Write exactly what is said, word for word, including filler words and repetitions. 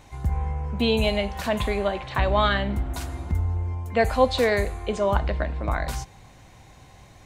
Being in a country like Taiwan, their culture is a lot different from ours.